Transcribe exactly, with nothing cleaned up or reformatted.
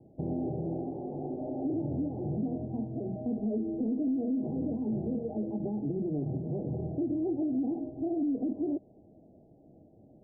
I'm not leaving us.